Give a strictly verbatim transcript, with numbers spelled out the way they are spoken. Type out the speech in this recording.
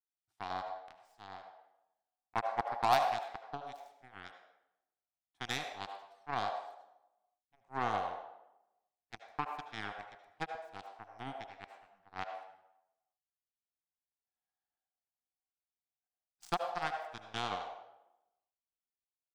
Sometimes the no